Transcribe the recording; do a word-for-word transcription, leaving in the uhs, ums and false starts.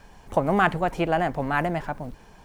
ผมต้องมาทุกอาทิตย์แล้วเนี่ยผมมาได้ไหมครับผม